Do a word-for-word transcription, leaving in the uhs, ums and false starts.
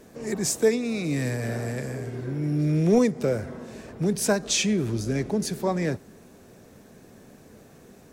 Eles têm é, muita, muitos ativos, né? Quando se fala em